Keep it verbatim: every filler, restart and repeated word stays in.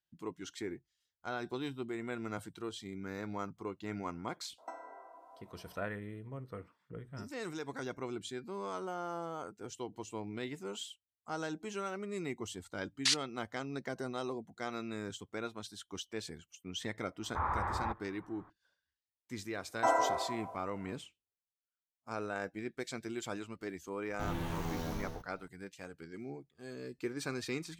Pro, ποιος ξέρει. Αλλά υποτίθεται τον περιμένουμε να φυτρώσει με εμ ουάν Pro και εμ ουάν Max. Και είκοσι επτά monitor, λογικά. Δεν βλέπω κάποια πρόβλεψη εδώ, αλλά στο, στο μέγεθος. Αλλά ελπίζω να μην είναι είκοσι επτά. Ελπίζω να κάνουν κάτι ανάλογο που κάνανε στο πέρασμα στις είκοσι τέσσερις. Που στην ουσία κρατούσαν, κρατήσανε περίπου τις διαστάσεις του σασί παρόμοιες. Αλλά επειδή παίξαν τελείως αλλιώς με περιθώρια, με προβηγούνι από κάτω και τέτοια, ρε παιδί μου, ε, κερδίσανε σε ίντσες